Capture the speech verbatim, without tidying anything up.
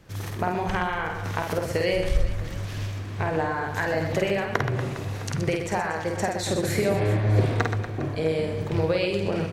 Vamos a, a proceder a la, a la entrega de esta, de esta resolución. Eh, como veis, bueno,